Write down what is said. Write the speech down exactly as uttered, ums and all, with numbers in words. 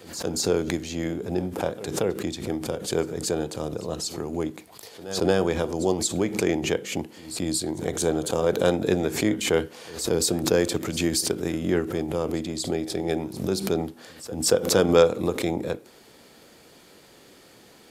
and so gives you an impact, a therapeutic impact of exenatide that lasts for a week. So now we have a once weekly injection using exenatide, and in the future there was some data produced at the European Diabetes meeting in Lisbon in September looking at